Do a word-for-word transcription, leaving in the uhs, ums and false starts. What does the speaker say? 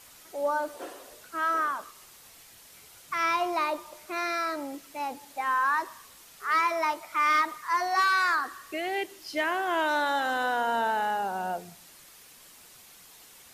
was carved. I like ham, said George. I like ham a lot. Good job.